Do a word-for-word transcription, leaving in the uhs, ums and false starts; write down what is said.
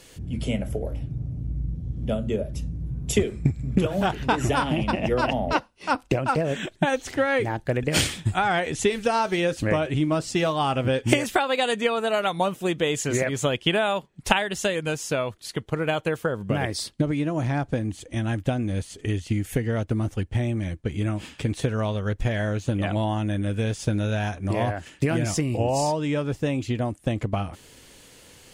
you can't afford. Don't do it. Two, don't design your home. Don't do it. That's great. Not going to do it. All right. It seems obvious, right. But he must see a lot of it. He's probably got to deal with it on a monthly basis. Yep. And he's like, you know, tired of saying this, so just going to put it out there for everybody. Nice. No, but you know what happens, and I've done this, is you figure out the monthly payment, but you don't consider all the repairs and yep. the lawn and the this and the that and yeah. all the unseen. All the other things you don't think about.